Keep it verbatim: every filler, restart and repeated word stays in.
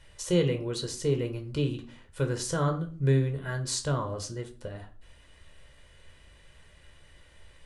Ceiling was a ceiling indeed, for the sun, moon, and stars lived there.